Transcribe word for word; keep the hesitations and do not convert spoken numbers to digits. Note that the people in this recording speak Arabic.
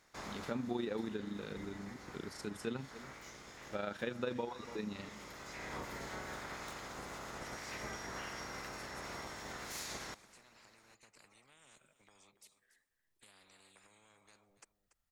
يعني فان بوي قوي لل... لل... للسلسله، فخايف ده يبوظ الدنيا يعني.